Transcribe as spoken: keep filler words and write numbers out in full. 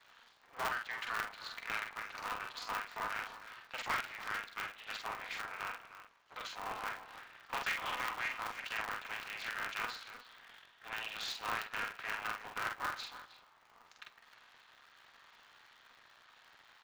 Mark, your turn to scan with uh, slide five. That's right, you right, but you just want to make sure that it goes all the way. I'll take a little bit of weight off the camera to make it easier to adjust. And then you just slide the pin and go backwards.